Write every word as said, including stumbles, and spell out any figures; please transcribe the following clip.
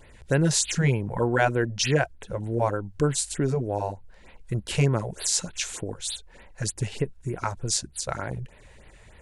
Then a stream, or rather jet, of water burst through the wall and came out with such force as to hit the opposite side.